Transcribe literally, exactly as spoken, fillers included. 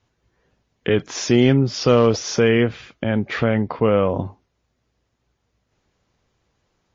It seemed so safe and tranquil.